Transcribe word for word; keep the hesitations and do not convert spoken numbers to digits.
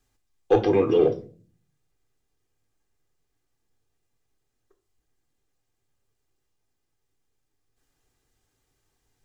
o por un lobo.